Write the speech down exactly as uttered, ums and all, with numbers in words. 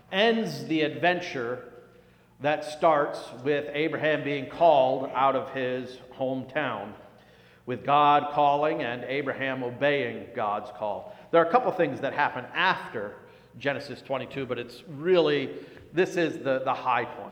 ends the adventure that starts with Abraham being called out of his hometown, with God calling and Abraham obeying God's call. There are a couple things that happen after Genesis twenty-two, but it's really, this is the, the high point.